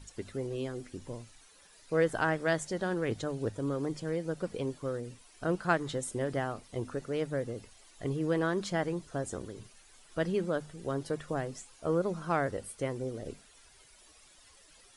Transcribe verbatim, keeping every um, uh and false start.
between the young people, for his eye rested on Rachel with a momentary look of inquiry, unconscious no doubt, and quickly averted, and he went on chatting pleasantly. But he looked, once or twice, a little hard at Stanley Lake.